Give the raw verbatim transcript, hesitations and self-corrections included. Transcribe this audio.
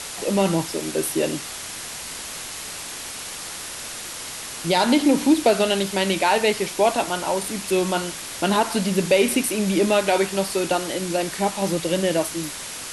Immer noch so ein bisschen. Ja, nicht nur Fußball, sondern ich meine, egal welche Sportart man ausübt, so man, man hat so diese Basics irgendwie immer, glaube ich, noch so dann in seinem Körper so drinne, dass ein